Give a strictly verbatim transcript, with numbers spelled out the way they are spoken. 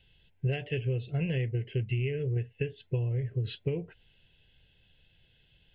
that it was unable to deal with this boy who spoke